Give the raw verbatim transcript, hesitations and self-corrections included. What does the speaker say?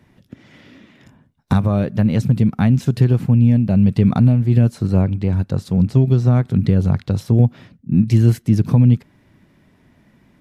Aber dann erst mit dem einen zu telefonieren, dann mit dem anderen wieder zu sagen, der hat das so und so gesagt und der sagt das so. Dieses, diese Kommunikation